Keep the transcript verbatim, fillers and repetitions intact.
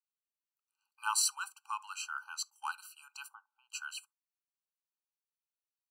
Now, Swift Publisher has quite a few different features